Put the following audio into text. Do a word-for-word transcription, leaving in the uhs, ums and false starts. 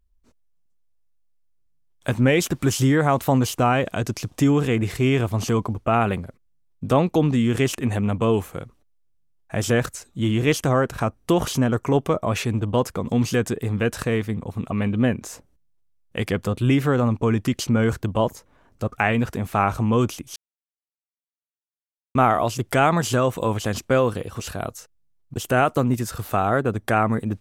Het meeste plezier haalt Van der Staaij uit het subtiel redigeren van zulke bepalingen. Dan komt de jurist in hem naar boven. Hij zegt, je juristenhart gaat toch sneller kloppen als je een debat kan omzetten in wetgeving of een amendement. Ik heb dat liever dan een politiek smeuig debat dat eindigt in vage moties. Maar als de Kamer zelf over zijn spelregels gaat, bestaat dan niet het gevaar dat de Kamer in de